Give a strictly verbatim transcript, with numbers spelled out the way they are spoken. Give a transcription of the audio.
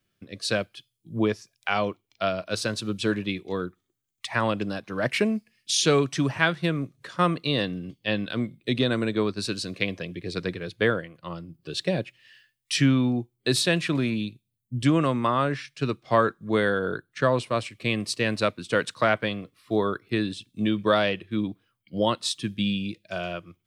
except without uh, a sense of absurdity or talent in that direction. So to have him come in, and I'm, again, I'm going to go with the Citizen Kane thing because I think it has bearing on the sketch, to essentially do an homage to the part where Charles Foster Kane stands up and starts clapping for his new bride who wants to be um,